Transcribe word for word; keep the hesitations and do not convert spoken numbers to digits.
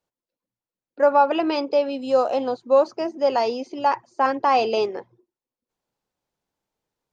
Probablemente vivió en los bosques de la isla Santa Helena.